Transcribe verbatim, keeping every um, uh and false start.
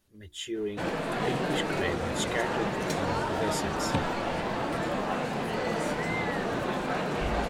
Maturing pinkish green scattered on the vessels.